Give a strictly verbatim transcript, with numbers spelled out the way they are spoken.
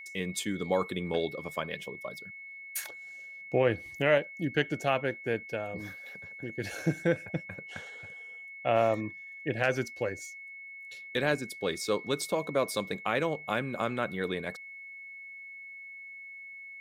into the marketing mold of a financial advisor? Boy, all right. You picked a topic that um, we could, um, it has its place. It has its place. So let's talk about something. I don't, I'm, I'm not nearly an expert